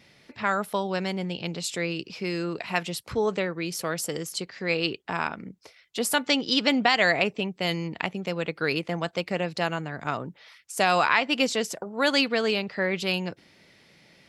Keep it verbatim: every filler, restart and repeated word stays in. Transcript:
Powerful women in the industry who have just pooled their resources to create um, just something even better, I think, than I think they would agree than what they could have done on their own. So I think it's just really, really encouraging.